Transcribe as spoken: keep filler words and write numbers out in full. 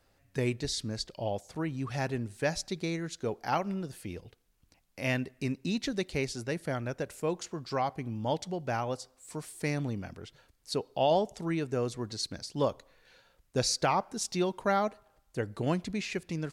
They dismissed all three. You had investigators go out into the field, and in each of the cases, they found out that folks were dropping multiple ballots for family members. So all three of those were dismissed. Look, the Stop the Steal crowd, they're going to be shifting their